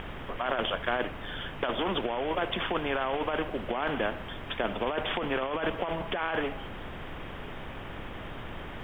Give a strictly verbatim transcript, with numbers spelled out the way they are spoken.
vara zvakare. Tazonzwawo vatifonerawo vari kuGwanda, tikanzwa vatifonerawo vari kwaMutare,